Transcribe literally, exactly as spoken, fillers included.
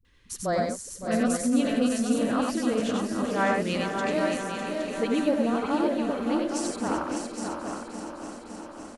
Splice, I must communicate to you an observation which I have made today, that you have not yet put links across.